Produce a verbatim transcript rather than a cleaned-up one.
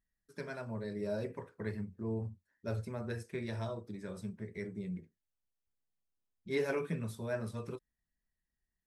El tema de la moralidad y porque, por ejemplo, las últimas veces que he viajado he utilizado siempre Airbnb. Y es algo que nos sube a nosotros.